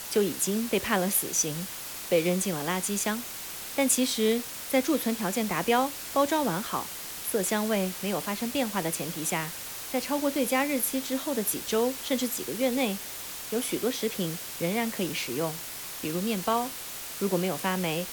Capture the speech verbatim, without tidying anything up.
就已经被判了死刑，被扔进了垃圾箱。但其实，在贮存条件达标、包装完好、色香味没有发生变化的前提下，在超过最佳日期之后的几周甚至几个月内，有许多食品仍然可以食用，比如面包，如果没有发霉，